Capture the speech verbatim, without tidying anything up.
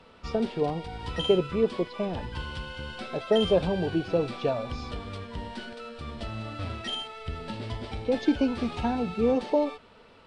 Sun Chuang and get a beautiful tan. My friends at home will be so jealous. Don't you think it's kind of beautiful?